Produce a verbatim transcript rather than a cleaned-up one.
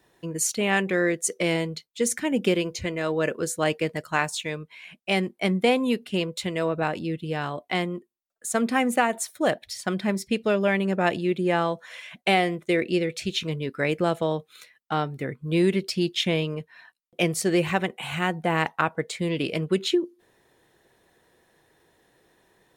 the standards and just kind of getting to know what it was like in the classroom. And and then you came to know about U D L. And sometimes that's flipped. Sometimes people are learning about U D L and they're either teaching a new grade level, um, they're new to teaching, and so they haven't had that opportunity. And would you